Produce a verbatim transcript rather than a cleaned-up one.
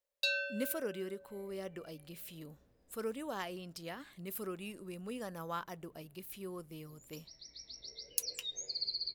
Nĩ bũrũri ũrĩkũ wĩ andũ aingĩ biũ? Bũrũri wa India nĩ bũrũri wĩ mũigana wa andũ aingĩ biũ thĩ yothe.